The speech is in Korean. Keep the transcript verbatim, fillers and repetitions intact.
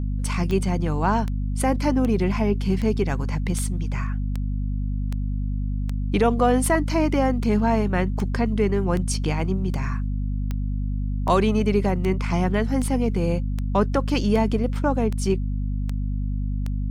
자기 자녀와 산타놀이를 할 계획이라고 답했습니다. 이런 건 산타에 대한 대화에만 국한되는 원칙이 아닙니다. 어린이들이 갖는 다양한 환상에 대해 어떻게 이야기를 풀어갈지